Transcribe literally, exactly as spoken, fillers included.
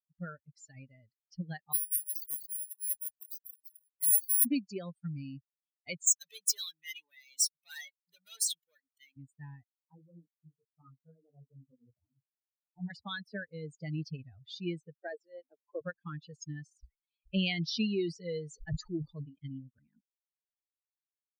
super excited to let all of our listeners know that we have our first sponsor. And this is a big deal for me. It's a big deal in many ways, but the most important thing is that I wouldn't choose a sponsor that I didn't believe in. And our sponsor is Denny Tato. She is the president of Corporate Consciousness, and she uses a tool called the Enneagram.